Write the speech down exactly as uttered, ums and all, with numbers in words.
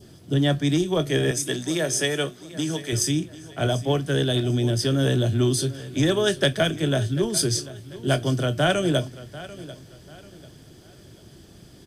Doña Pirigua, que desde el día cero dijo que sí al aporte de las iluminaciones de las luces. Y debo destacar que las luces la contrataron y la